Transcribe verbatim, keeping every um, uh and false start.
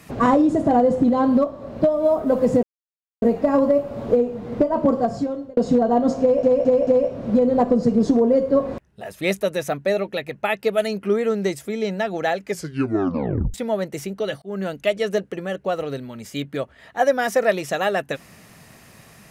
Ahí se estará destinando todo lo que se recaude eh, de la aportación de los ciudadanos que, que, que, que vienen a conseguir su boleto. Las fiestas de San Pedro Tlaquepaque van a incluir un desfile inaugural que se llevará el próximo veinticinco de junio en calles del primer cuadro del municipio. Además, se realizará la tercera